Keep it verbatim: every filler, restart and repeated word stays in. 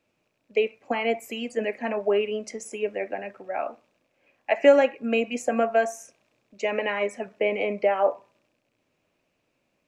they've planted seeds and they're kind of waiting to see if they're going to grow. I feel like maybe some of us Geminis have been in doubt